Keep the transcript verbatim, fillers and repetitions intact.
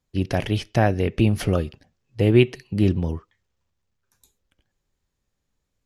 Guitarrista de Pink Floyd, David Gilmour.